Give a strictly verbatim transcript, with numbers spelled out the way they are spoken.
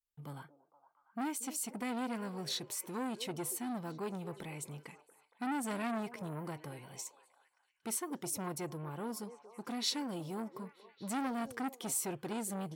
была. Настя всегда верила в волшебство и чудеса новогоднего праздника. Она заранее к нему готовилась. Писала письмо Деду Морозу, украшала елку, делала открытки с сюрпризами